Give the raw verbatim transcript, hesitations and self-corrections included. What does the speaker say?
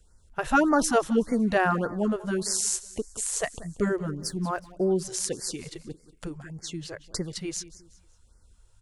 I found myself looking down at one of those thick-set Burmans whom I always associated with Fu Manchu's activities.